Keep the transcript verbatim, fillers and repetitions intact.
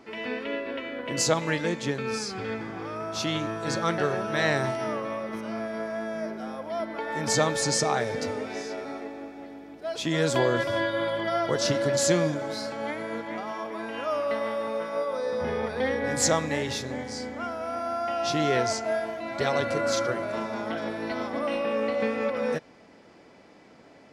In some religions, she is under man. In some societies, she is worth what she consumes. In some nations, she is delicate strength.